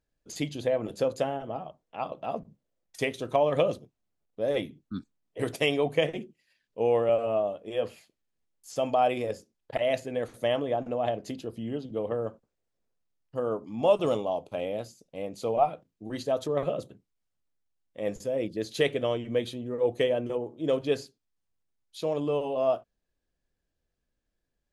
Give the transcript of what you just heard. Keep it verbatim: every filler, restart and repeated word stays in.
the teacher's having a tough time, I'll, I'll, I'll text or call her husband. Hey, hmm. everything okay? Or uh, if somebody has passed in their family, I know I had a teacher a few years ago, her, her mother-in-law passed. And so I reached out to her husband and say, just checking on you, make sure you're okay. I know, you know, just showing a little uh,